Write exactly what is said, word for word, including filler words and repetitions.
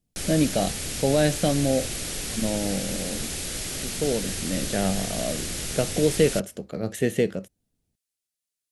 何か小林さんも、あのーそうですね、じゃあ、学校生活とか学生生活